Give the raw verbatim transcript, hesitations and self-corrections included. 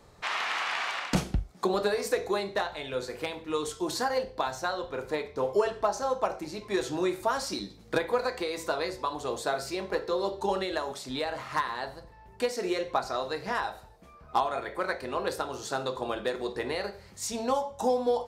Como te diste cuenta en los ejemplos, usar el pasado perfecto o el pasado participio es muy fácil. Recuerda que esta vez vamos a usar siempre todo con el auxiliar had, que sería el pasado de have. Ahora recuerda que no lo estamos usando como el verbo tener, sino como